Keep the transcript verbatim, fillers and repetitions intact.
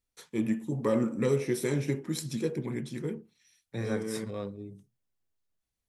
Et du coup, bah, leur jeu, c'est un jeu plus direct, moi je dirais. Euh, Exactement, oui.